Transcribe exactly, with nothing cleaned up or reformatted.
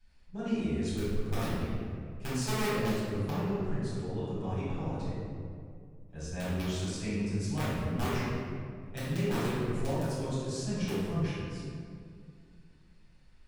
Money is, with propriety, considered as the vital principle of the body politic, as that which sustains its life and motion, and enables it to perform its most essential functions.